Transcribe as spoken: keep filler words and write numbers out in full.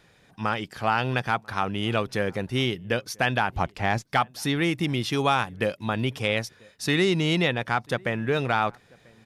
มาอีกครั้งนะครับคราวนี้เราเจอกันที่ The Standard Podcast กับซีรีส์ที่มีชื่อว่า The Money Case ซีรีส์นี้เนี่ยนะครับจะเป็นเรื่องราว